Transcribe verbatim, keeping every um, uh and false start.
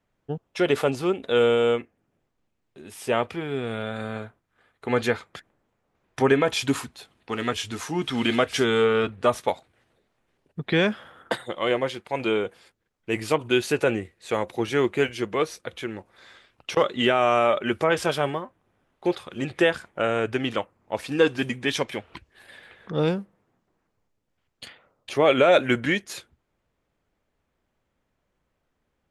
Hmm. Tu vois, les fanzones, euh, c'est un peu... euh, comment dire? Pour les matchs de foot. Pour les matchs de foot ou les matchs euh, d'un sport. Ok. Regarde, moi, je vais te prendre euh, l'exemple de cette année, sur un projet auquel je bosse actuellement. Tu vois, il y a le Paris Saint-Germain contre l'Inter euh, de Milan, en finale de Ligue des Champions. Ouais. Tu vois, là, le but,